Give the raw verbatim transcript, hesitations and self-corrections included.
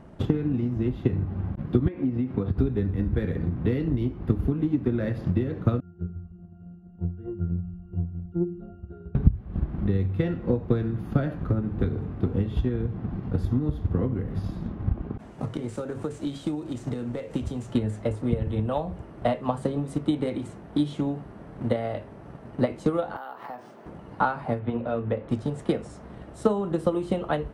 To make easy for student and parent, they need to fully utilize their account. They can open five counters to ensure a smooth progress. Okay, so the first issue is the bad teaching skills. As we already know, at Master University there is issue that lecturers are have are having a bad teaching skills. So the solution on